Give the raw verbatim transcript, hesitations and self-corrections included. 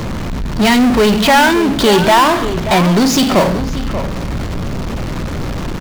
Yan Boy Chang, Kedah, and Lucy Koh.